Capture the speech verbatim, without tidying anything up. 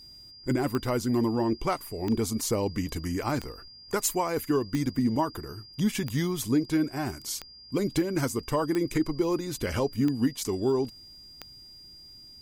And advertising on the wrong platform doesn't sell B two B either. That's why if you're a B two B marketer, you should use LinkedIn Ads. LinkedIn has the targeting capabilities to help you reach the world.